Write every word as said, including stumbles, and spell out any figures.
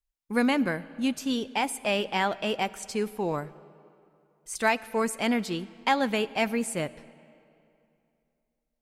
Remember, U T S A L A X twenty-four. Strike Force Energy, elevate every sip.